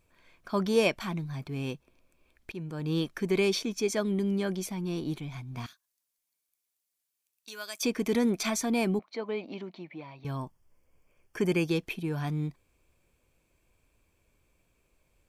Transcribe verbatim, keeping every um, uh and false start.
거기에 반응하되 빈번히 그들의 실제적 능력 이상의 일을 한다. 이와 같이 그들은 자선의 목적을 이루기 위하여 그들에게 필요한